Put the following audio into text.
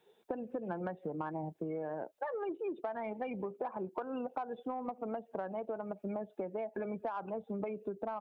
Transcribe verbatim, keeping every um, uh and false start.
سلسلنا المشي معناها في ما يجيش معناها يغيبوا الساحل الكل، قال شنو ما فماش ترانات ولا ما فماش كذا ولا ما يتعبناش نبيتوا تران